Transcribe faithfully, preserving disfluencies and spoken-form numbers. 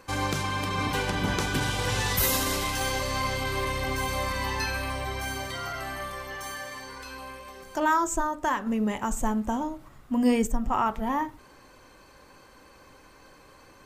กล่าวสาวแต่ไม่ไม่เอาซ้ำเต้ามึงเงยสัมผัสระ